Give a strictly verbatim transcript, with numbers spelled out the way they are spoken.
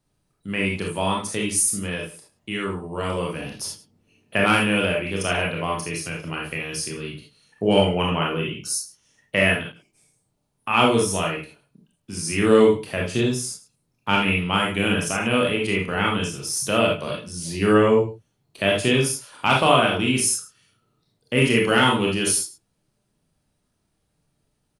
made Devontae Smith irrelevant. And I know that because I had Devontae Smith in my fantasy league. Well, in one of my leagues. And I was like, zero catches. I mean, my goodness. I know A J Brown is a stud, but zero catches. I thought at least A J Brown would just